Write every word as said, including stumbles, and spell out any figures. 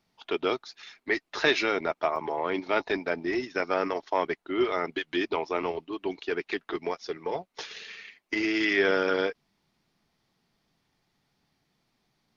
orthodoxe, mais très jeunes apparemment, hein, une vingtaine d'années. Ils avaient un enfant avec eux, un bébé dans un landau, donc il y avait quelques mois seulement. Et euh,